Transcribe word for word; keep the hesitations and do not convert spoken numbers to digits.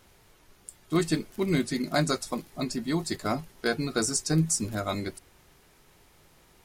Durch den unnötigen Einsatz von Antibiotika werden Resistenzen herangezogen.